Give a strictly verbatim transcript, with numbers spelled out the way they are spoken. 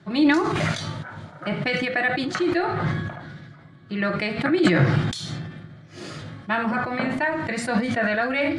comino, especia para pinchito y lo que es tomillo. Vamos a comenzar tres hojitas de laurel.